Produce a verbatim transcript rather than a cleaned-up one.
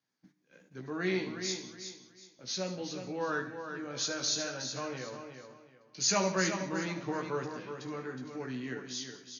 The Marines assembled aboard U S S San Antonio to celebrate the Marine Corps birthday, two hundred forty years.